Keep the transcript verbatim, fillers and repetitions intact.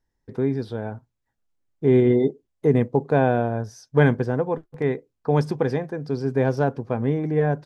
Tú dices, o sea, eh, en épocas, bueno, empezando porque como es tu presente, entonces dejas a tu familia,